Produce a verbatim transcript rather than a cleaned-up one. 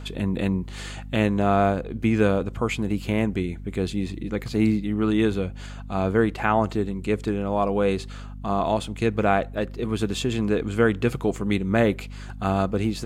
and and and uh, be the the person that he can be, because he's, like I say, he, he really is a uh, very talented and gifted in a lot of ways. Uh, awesome kid, but I, I it was a decision that was very difficult for me to make. Uh, but he's